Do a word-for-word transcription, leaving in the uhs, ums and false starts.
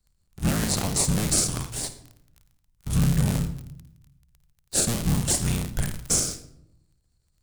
There is also a soft, window, so mostly impacts